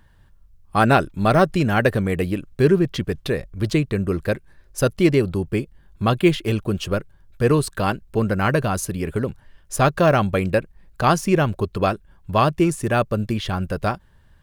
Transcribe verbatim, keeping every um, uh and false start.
ஆனால் மராத்தி நாடக மேடையில் பெருவெற்றி பெற்ற விஜய் டெண்டுல்கர், சத்யதேவ் துபே, மகேஷ் எல் குஞ்ச்வர், பெரோஸ் கான் போன்ற நாடக ஆசிரியர்களும், சாக்காராம் பைண்டர், காசிராம் கொத்வால், வாதே சிராபந்தி ஷாந்ததா.